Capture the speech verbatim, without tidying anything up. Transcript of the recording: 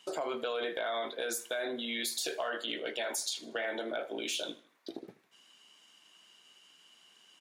probability bound is then used to argue against random evolution.